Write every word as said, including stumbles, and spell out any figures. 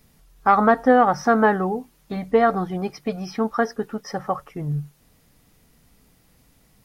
Armateur à Saint-Malo, il perd dans une expédition presque toute sa fortune.